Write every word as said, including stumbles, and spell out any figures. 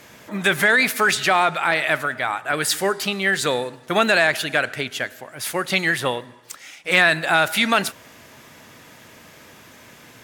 The very first job I ever got, I was fourteen years old, the one that I actually got a paycheck for. I was fourteen years old, and a few months